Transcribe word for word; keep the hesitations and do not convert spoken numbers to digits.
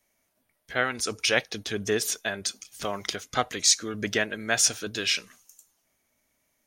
Parents objected to this and Thorncliffe Public School began a massive addition.